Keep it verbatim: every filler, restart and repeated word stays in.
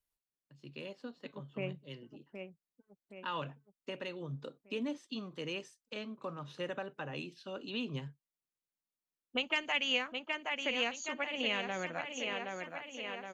Así que eso se consume okay, el día. Okay, okay. Ahora, te pregunto, ¿tienes interés en conocer Valparaíso y Viña? Me encantaría, me encantaría, sería súper genial, la verdad, sería la verdad, sería la